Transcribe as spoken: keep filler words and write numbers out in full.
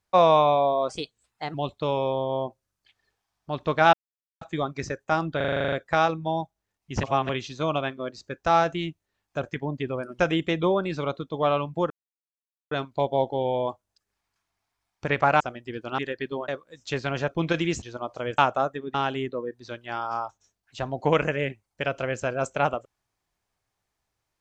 Però sì, è molto, molto grafico, anche se tanto è calmo, i semafori ci sono, vengono rispettati, certi punti dove non c'è dei pedoni, soprattutto Kuala Lumpur è un po' poco preparatamente pedonali, dire pedoni. Eh, ci sono, c'è il punto di vista, ci sono attraversate dei pedonali dove bisogna, diciamo, correre per attraversare la strada.